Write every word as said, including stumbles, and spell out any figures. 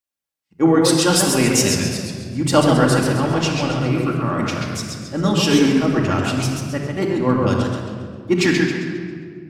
It works just the way it says. You tell Progressive how much you want to pay for car insurance, and they'll show you coverage options that fit your budget. Get your